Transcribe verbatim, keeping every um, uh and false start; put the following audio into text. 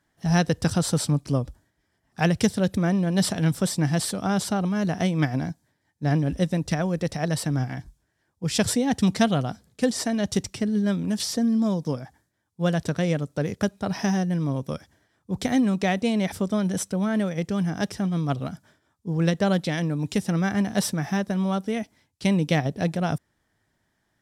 هذا التخصص مطلوب. على كثرة ما أنه نسأل أنفسنا هالسؤال صار ما له أي معنى، لأنه الأذن تعودت على سماعه، والشخصيات مكررة كل سنة تتكلم نفس الموضوع ولا تغير طريقة طرحها للموضوع، وكأنه قاعدين يحفظون الاسطوانة ويعيدونها أكثر من مرة، ولدرجة أنه من كثر ما أنا أسمع هذا المواضيع كأني قاعد أقرأ.